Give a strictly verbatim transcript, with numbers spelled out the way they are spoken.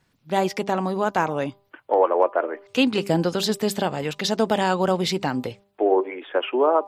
Brais, que tal? Moi boa tarde. Hola, boa tarde. Que implican todos estes traballos? Que se atopará agora o visitante? Pois a súa